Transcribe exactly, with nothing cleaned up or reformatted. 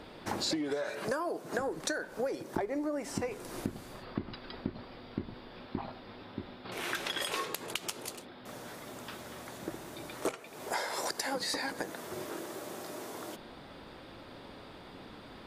See you there. No, no, Dirk, wait. I didn't really say... What the hell just happened?